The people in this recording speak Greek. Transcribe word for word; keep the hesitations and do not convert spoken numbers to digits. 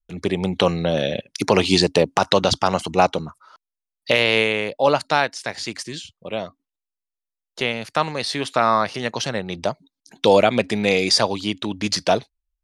τον πυρημή τον ε, υπολογίζεται πατώντας πάνω στον Πλάτωνα. Ε, όλα αυτά στα εξήντα, ωραία. Και φτάνουμε αισίως στα χίλια εννιακόσια ενενήντα, τώρα με την εισαγωγή του digital,